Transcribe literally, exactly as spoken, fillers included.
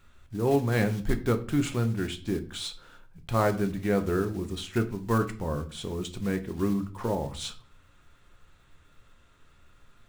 The old man picked up two slender sticks and tied them together with a strip of birch bark so as to make a rude cross.